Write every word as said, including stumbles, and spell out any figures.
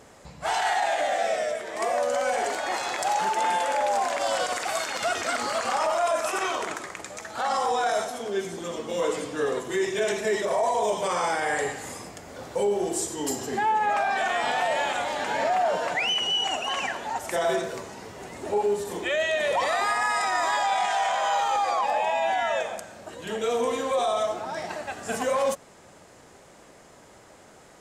We dedicate to all of my old school people. Scotty, old school. You know who you are. If you're old